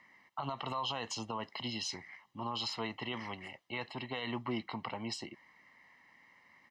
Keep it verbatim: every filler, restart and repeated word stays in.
Она продолжает создавать кризисы, множа свои требования и отвергая любые компромиссы.